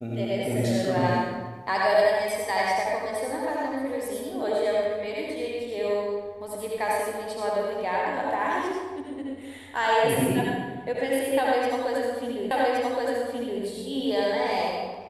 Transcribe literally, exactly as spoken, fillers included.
Interessante lá. Agora na minha cidade está começando a fazer um friozinho. Hoje é o primeiro dia que eu consegui ficar sem o ventilador ligado à tarde. Aí assim, eu pensei talvez uma coisa no fim do, talvez uma coisa no fim do dia, né?